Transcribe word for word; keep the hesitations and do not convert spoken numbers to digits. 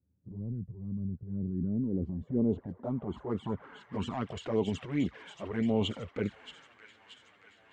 aprobar el programa nuclear de Irán o las sanciones que tanto esfuerzo nos ha costado construir. Habremos per